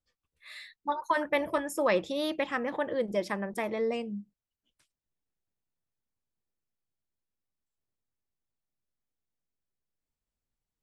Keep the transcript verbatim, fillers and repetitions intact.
บางคนเป็นคนสวยที่ไปทำให้คนอื่นเจ็บช้ำน้ำใจเล่น